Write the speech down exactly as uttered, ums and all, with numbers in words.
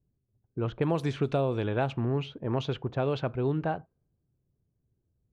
Los que hemos disfrutado del Erasmus hemos escuchado esa pregunta